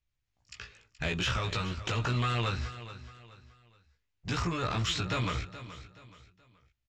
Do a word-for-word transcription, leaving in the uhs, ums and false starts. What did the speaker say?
Hij beschouwt dan telkenmale de groene Amsterdammer